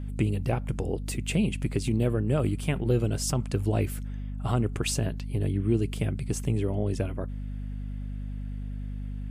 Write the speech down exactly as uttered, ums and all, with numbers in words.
being adaptable to change, because you never know. You can't live an assumptive life one hundred percent. You know, you really can't, because things are always out of our